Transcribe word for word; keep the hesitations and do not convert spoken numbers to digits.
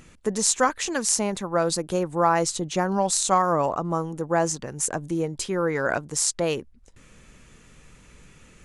The destruction of Santa Rosa gave rise to general sorrow among the residents of the interior of the state.